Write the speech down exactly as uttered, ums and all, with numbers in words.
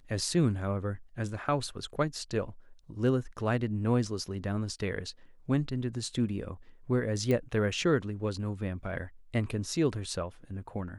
As soon, however, as the house was quite still, Lilith glided noiselessly down the stairs, went into the studio, where as yet there assuredly was no vampire, and concealed herself in a corner.